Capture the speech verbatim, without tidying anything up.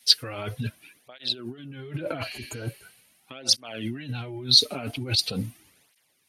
described by the renowned architect as my greenhouse at Weston.